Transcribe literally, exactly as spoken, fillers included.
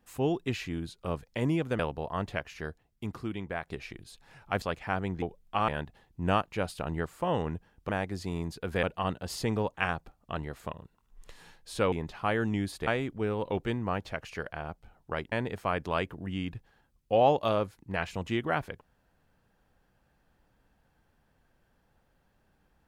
full issues of any of them available on Texture, including back issues. I was like having the iPad not just on your phone, but magazines available on a single app on your phone. So the entire newsstand, I will open my Texture app, right? And if I'd like, read all of National Geographic.